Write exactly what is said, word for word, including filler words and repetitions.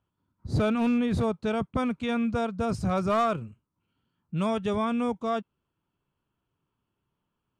सन उन्नीस सौ तिरपन के अंदर दस हज़ार नौजवानों का